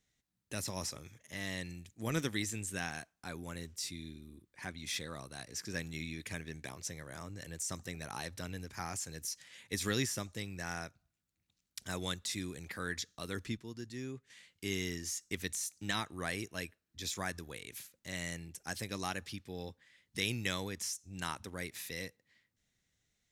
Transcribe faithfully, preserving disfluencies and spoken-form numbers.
That's awesome. And one of the reasons that I wanted to have you share all that is because I knew you had kind of been bouncing around, and it's something that I've done in the past, and it's it's really something that I want to encourage other people to do. Is if it's not right, like just ride the wave. And I think a lot of people, they know it's not the right fit,